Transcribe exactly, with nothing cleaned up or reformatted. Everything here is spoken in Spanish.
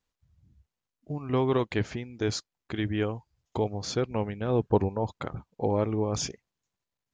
Un logro que Finn describió como ser nominado por un Oscar o algo así.